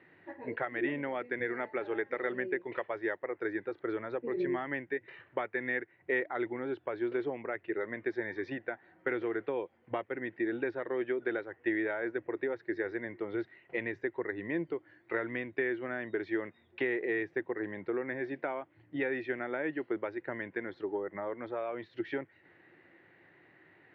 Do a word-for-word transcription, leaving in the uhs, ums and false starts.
un camerino, va a tener una plazoleta realmente con capacidad para trescientas personas aproximadamente, va a tener eh, algunos espacios de sombra que realmente se necesita, pero sobre todo va a permitir el desarrollo de las actividades deportivas que se hacen entonces en este corregimiento. Realmente es una inversión que este corregimiento lo necesitaba, y adicional a ello, pues básicamente nuestro gobernador nos ha dado instrucción